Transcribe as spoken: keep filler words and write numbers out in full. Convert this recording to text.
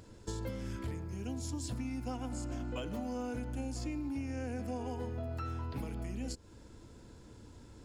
Rindieron sus vidas, baluarte sin miedo, mártires.